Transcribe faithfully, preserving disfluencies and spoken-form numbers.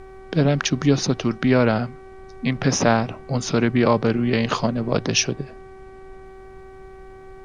برم چوب یا ساطور بیارم؟ این پسر عنصر بی آبروی این خانواده شده.